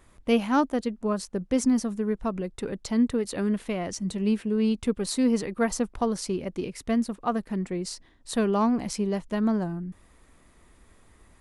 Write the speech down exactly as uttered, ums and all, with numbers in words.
They held that it was the business of the Republic to attend to its own affairs and to leave Louis to pursue his aggressive policy at the expense of other countries, so long as he left them alone.